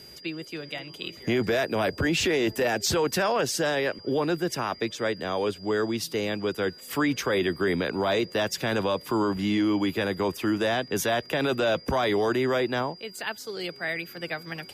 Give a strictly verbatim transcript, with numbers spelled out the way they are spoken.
to be with you again, Keith. You bet. No, I appreciate that. So tell us, uh, one of the topics right now is where we stand with our free trade agreement, right? That's kind of up for review. We kind of go through that. Is that kind of the priority right now? It's absolutely a priority for the government of